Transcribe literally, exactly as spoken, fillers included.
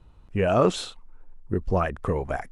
"Yes," replied Krovac.